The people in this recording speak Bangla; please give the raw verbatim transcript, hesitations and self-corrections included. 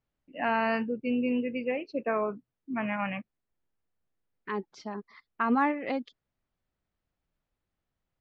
আহ দু তিন দিন যদি যাই সেটাও মানে অনেক। আচ্ছা। আমার